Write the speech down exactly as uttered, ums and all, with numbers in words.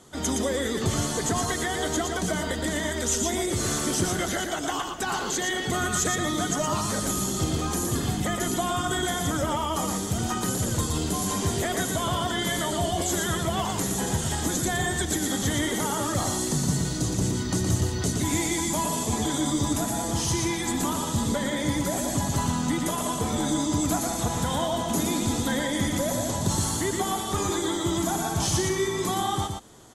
To wait, the drum began to jump, the band began to swing. You should have heard the knocked out jailbird sing, let's rock. Everybody, let's rock. Everybody in the whole city rock. We're dancing to the J-High rock. Bebop Balloon, she's my baby. Bebop Balloon, don't we, baby? Bebop Balloon, she's my